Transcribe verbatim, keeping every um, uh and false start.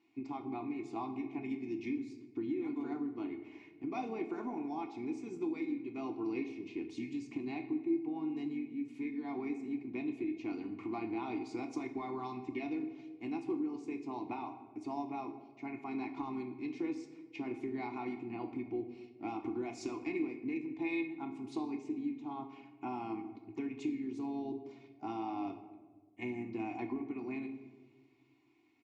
and talk about me. So I'll get, kind of give you the juice for you and for everybody. And by the way, for everyone watching, this is the way you develop relationships. You just connect with people, and then you, you figure out ways that you can benefit each other and provide value. So that's like why we're on together, and that's what real estate's all about. It's all about trying to find that common interest, try to figure out how you can help people uh, progress. So anyway, Nathan Payne, I'm from Salt Lake City, Utah. Um, I'm thirty-two years old, uh, and uh, I grew up in Atlanta.